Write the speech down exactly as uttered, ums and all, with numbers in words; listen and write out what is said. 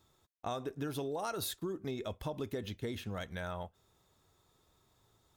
Uh, th- there's a lot of scrutiny of public education right now.